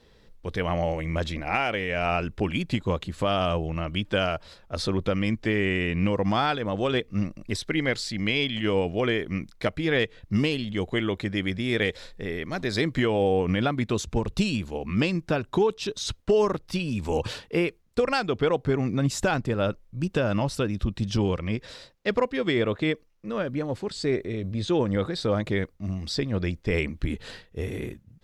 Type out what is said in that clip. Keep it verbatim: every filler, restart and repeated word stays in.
Potevamo immaginare al politico, a chi fa una vita assolutamente normale, ma vuole mh, esprimersi meglio, vuole mh, capire meglio quello che deve dire, eh, ma ad esempio nell'ambito sportivo, mental coach sportivo. E tornando però per un istante alla vita nostra di tutti i giorni, è proprio vero che noi abbiamo forse eh, bisogno, questo è anche un segno dei tempi, eh,